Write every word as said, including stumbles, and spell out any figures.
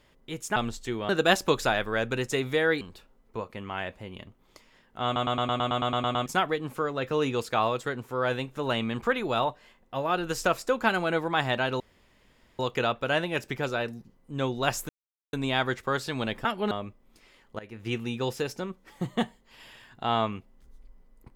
it's not comes to one of the best books I ever read, but it's a very book in my opinion. Um, it's not written for like a legal scholar. It's written for, I think, the layman pretty well. A lot of the stuff still kind of went over my head. I had to look it up, but I think that's because I know less than the average person when it comes to um, like the legal system. um,